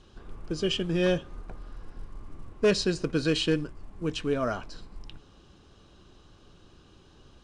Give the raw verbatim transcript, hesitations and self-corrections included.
position here. This is the position which we are at.